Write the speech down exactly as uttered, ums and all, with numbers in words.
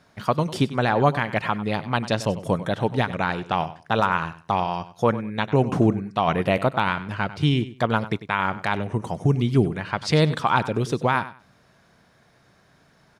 เขาต้องคิดมาแล้วว่าการกระทำเนี้ยมันจะส่งผลกระทบอย่างไรต่อตลาดต่อคนนักลงทุนต่อใดๆก็ตามนะครับที่กำลังติดตามการลงทุนของหุ้นนี้อยู่นะครับเช่นเขาอาจจะรู้สึกว่า